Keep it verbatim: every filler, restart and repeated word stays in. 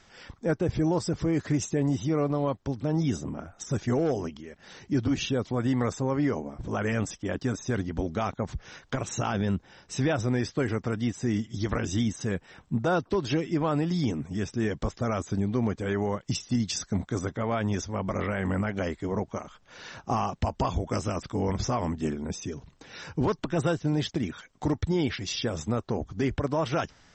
Это философы христианизированного платонизма, софиологи, идущие от Владимира Соловьева, Флоренский, отец Сергий Булгаков, Корсавин, связанные с той же традицией евразийцы, да тот же Иван Ильин, если постараться не думать о его истерическом казаковании с воображаемой нагайкой в руках. А папаху казацкую он в самом деле носил. Вот показательный штрих. Крупнейший сейчас знаток, да и продолжать